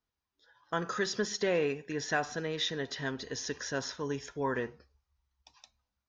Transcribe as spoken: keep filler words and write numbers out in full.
On Christmas Day, the assassination attempt is successfully thwarted.